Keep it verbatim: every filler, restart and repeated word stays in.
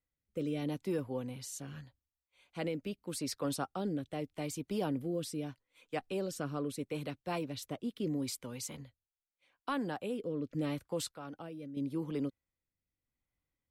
näyttelijänä työhuoneessaan. Hänen pikkusiskonsa Anna täyttäisi pian vuosia ja Elsa halusi tehdä päivästä ikimuistoisen. Anna ei ollut näet koskaan aiemmin juhlinut